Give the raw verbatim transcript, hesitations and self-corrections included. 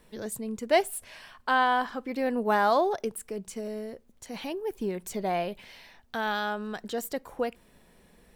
If you're listening to this, uh, hope you're doing well. It's good to, to hang with you today. Um, just a quick